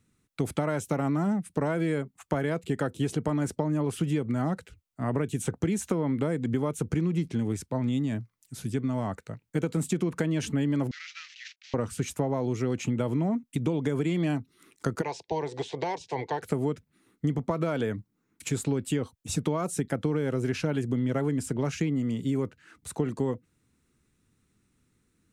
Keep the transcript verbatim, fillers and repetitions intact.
то вторая сторона вправе в порядке, как если бы она исполняла судебный акт, обратиться к приставам, да, и добиваться принудительного исполнения судебного акта. Этот институт, конечно, именно в гражданских спорах существовал уже очень давно, и долгое время как раз споры с государством как-то вот не попадали в число тех ситуаций, которые разрешались бы мировыми соглашениями. И вот поскольку